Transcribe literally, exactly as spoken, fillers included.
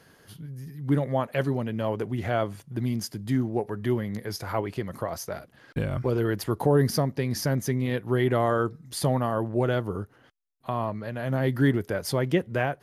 we don't want everyone to know that we have the means to do what we're doing as to how we came across that. Yeah. Whether it's recording something, sensing it, radar, sonar, whatever. Um, and, and I agreed with that. So I get that.